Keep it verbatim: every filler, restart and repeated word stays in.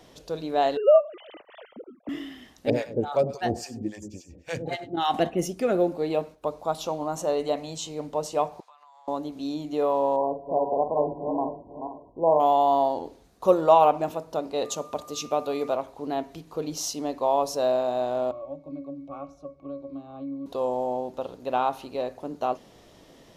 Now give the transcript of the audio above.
certo livello. Eh, per No, quanto beh. possibile, sì, sì. Eh, no, perché siccome comunque io poi qua c'ho una serie di amici che un po' si occupano di video, eccetera, però insomma, loro, con loro abbiamo fatto anche, ci ho partecipato io per alcune piccolissime cose, o come comparsa oppure come aiuto per grafiche e quant'altro.